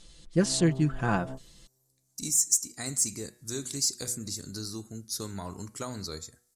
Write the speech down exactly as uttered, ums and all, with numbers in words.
Yes, sir, you have. Dies ist die einzige wirklich öffentliche Untersuchung zur Maul- und Klauenseuche.